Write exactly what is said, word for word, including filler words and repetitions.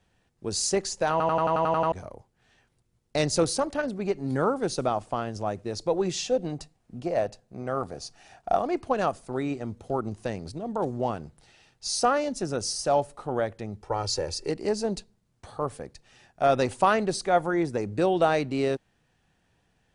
was six thousand ago. And so sometimes we get nervous about fines like this, but we shouldn't get nervous. Uh, let me point out three important things. Number one, science is a self-correcting process. It isn't perfect. Uh, they find discoveries, they build ideas.